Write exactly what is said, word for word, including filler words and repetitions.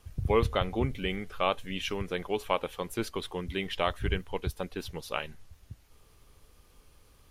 Wolfgang Gundling trat wie schon sein Großvater Franziskus Gundling stark für den Protestantismus ein.